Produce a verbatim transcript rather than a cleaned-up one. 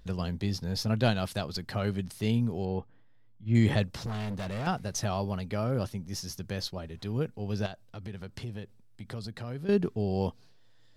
standalone business. And I don't know if that was a COVID thing or you had planned that out. That's how I want to go. I think this is the best way to do it. Or was that a bit of a pivot because of COVID or?